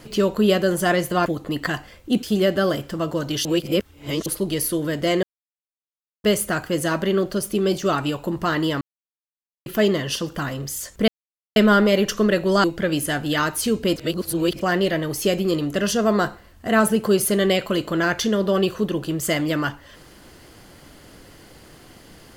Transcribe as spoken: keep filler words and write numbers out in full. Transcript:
oko jedan zarez dva putnika i hiljada letova godišnje. Usluge su uvedene bez takve zabrinutosti među aviokompanijama. Financial Times. Prema američkom regulatoru upravi za avijaciju, pet su planirane u Sjedinjenim državama, razlikuju se na nekoliko načina od onih u drugim zemljama.